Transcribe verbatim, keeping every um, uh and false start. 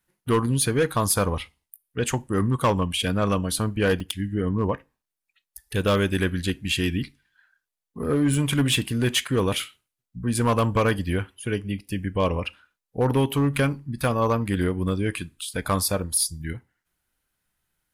Dördüncü seviye kanser var. Ve çok bir ömrü kalmamış. Yani nereden baksan bir aylık gibi bir ömrü var. Tedavi edilebilecek bir şey değil. Böyle üzüntülü bir şekilde çıkıyorlar. Bizim adam bara gidiyor. Sürekli gittiği bir bar var. Orada otururken bir tane adam geliyor. Buna diyor ki işte kanser misin diyor.